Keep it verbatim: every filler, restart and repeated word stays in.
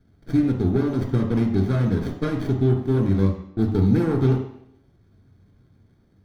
team at the Wellness Company designed a spike support formula with the miracle